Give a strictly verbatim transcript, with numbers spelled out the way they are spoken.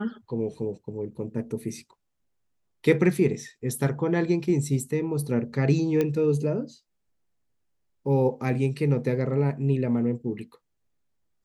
como, como, como el contacto físico. ¿Qué prefieres? ¿Estar con alguien que insiste en mostrar cariño en todos lados? ¿O alguien que no te agarra la- ni la mano en público?